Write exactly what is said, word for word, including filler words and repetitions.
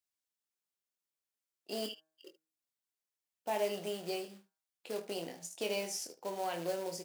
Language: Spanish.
Y para el D J, ¿qué opinas? ¿Quieres como algo de música